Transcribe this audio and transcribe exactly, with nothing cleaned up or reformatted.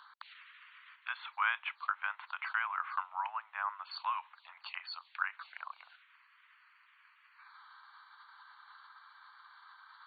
This wedge prevents the trailer from rolling down the slope in case of brake failure.